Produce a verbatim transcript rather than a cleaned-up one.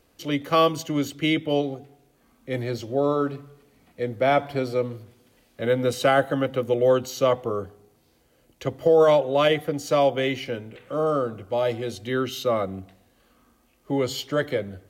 He comes to his people in his word, in baptism, and in the sacrament of the Lord's Supper, to pour out life and salvation earned by his dear Son, who was stricken